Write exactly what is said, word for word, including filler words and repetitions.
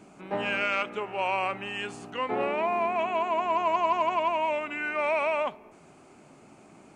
Нет вам изгнания.